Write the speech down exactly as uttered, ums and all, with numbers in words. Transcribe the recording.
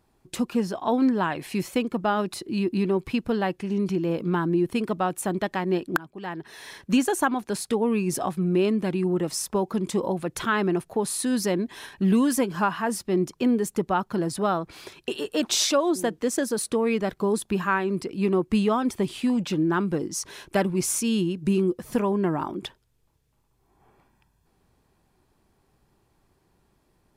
took his own life. You think about, you, you know, people like Lindile Mami, you think about Santakane Ngakulana. These are some of the stories of men that you would have spoken to over time. And of course, Susan losing her husband in this debacle as well. It, it shows that this is a story that goes behind, you know, beyond the huge numbers that we see being thrown around.